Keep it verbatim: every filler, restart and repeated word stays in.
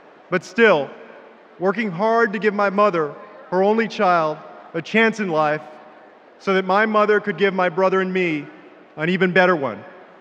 But still, working hard to give my mother, her only child, a chance in life so that my mother could give my brother and me an even better one.